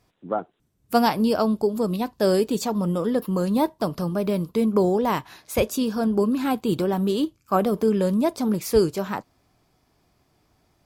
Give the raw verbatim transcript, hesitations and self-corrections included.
Vâng. Vâng ạ, như ông cũng vừa mới nhắc tới thì trong một nỗ lực mới nhất, Tổng thống Biden tuyên bố là sẽ chi hơn bốn mươi hai tỷ đô la Mỹ, gói đầu tư lớn nhất trong lịch sử cho hạ